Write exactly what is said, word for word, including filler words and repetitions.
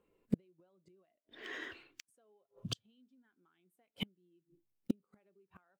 They will do it. So changing that mindset can be incredibly powerful.